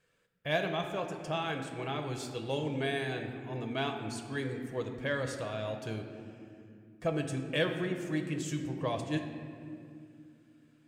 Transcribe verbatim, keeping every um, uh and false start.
Adam, I felt at times when I was the lone man on the mountain screaming for the peristyle to come into every freaking Supercross. Just